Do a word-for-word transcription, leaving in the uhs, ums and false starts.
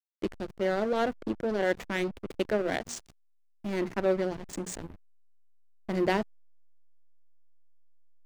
because there are a lot of people that are trying to take a rest and have a relaxing summer. And in that